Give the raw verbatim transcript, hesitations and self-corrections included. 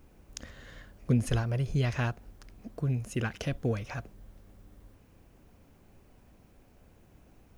คุณศิระไม่ได้เฮียครับคุณศิระแค่ป่วยครับ